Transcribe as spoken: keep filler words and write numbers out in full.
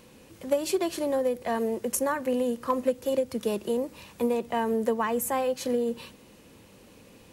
They should actually know that um, it's not really complicated to get in, and that um, the Y S I actually